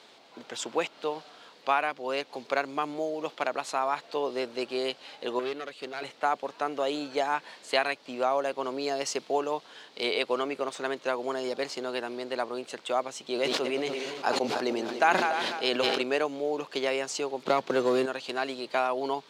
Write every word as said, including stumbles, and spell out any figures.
el presupuesto para poder comprar más módulos para Plaza de Abasto. Desde que el gobierno regional está aportando ahí, ya se ha reactivado la economía de ese polo eh, económico, no solamente de la comuna de Illapel, sino que también de la provincia del Choapa, así que esto viene a complementar eh, los primeros módulos que ya habían sido comprados por el gobierno regional y que cada uno